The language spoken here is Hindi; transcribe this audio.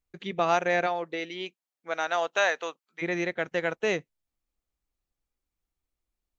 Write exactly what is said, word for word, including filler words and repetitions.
क्योंकि बाहर रह रहा हूँ, डेली बनाना होता है, तो धीरे धीरे करते करते